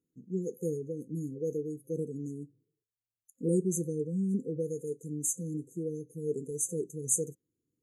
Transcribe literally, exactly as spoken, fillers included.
right there, right now, whether we've got it on the labels of our wine or whether they can scan a Q R code and go straight to our certification.